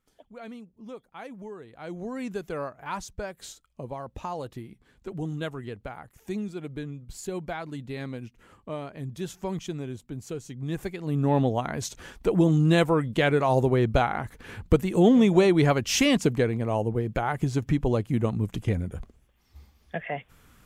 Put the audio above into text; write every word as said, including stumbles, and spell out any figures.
I mean, look, I worry. I worry that there are aspects of our polity that we'll never get back, things that have been so badly damaged uh, and dysfunction that has been so significantly normalized that we'll never get it all the way back. But the only way we have a chance of getting it all the way back is if people like you don't move to Canada. Okay.